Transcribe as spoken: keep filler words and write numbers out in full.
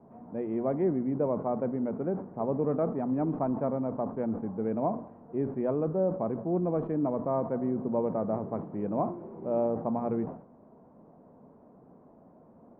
දැන් ඒ වගේ විවිධ වසාතැබීම් ඇතුළේ තවදුරටත් යම් යම් සංචරණ තත්ත්වයන් සිද්ධ වෙනවා. ඒ සියල්ලද පරිපූර්ණ වශයෙන් නවතා තැබිය යුතු බවට අදහසක් තියෙනවා. සමහර විට